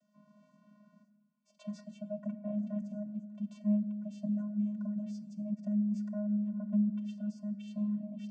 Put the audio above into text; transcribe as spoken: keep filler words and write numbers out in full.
Сейчас хочу выкрыть производитель и включать. Посчитал мне годы, все те, кто не искал меня, пока не пришло сообщение.